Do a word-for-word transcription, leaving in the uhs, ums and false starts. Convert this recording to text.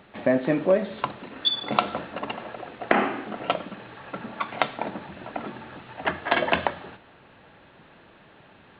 Fence in place.